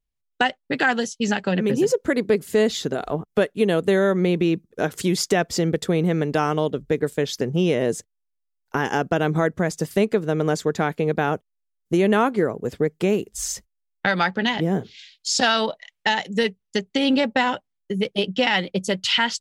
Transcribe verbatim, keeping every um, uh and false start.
But regardless, he's not going to I mean, prison. He's a pretty big fish, though. But, you know, there are maybe a few steps in between him and Donald of bigger fish than he is. Uh, but I'm hard-pressed to think of them unless we're talking about the inaugural with Rick Gates. Or Mark Burnett. Yeah. So uh, the, the thing about, the, again, it's a test